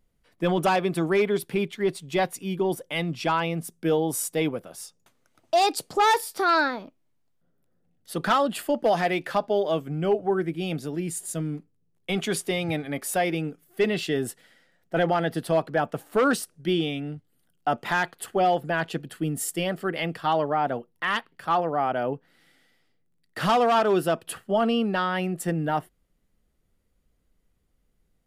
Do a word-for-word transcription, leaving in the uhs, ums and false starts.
Then we'll dive into Raiders, Patriots, Jets, Eagles, and Giants, Bills. Stay with us. It's plus time. So college football had a couple of noteworthy games, at least some interesting and, and exciting finishes that I wanted to talk about. The first being a Pac twelve matchup between Stanford and Colorado at Colorado. Colorado is up twenty-nine to nothing.